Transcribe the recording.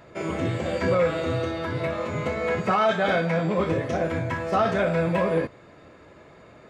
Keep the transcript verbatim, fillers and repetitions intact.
साजन मोरे घर साजन मोरे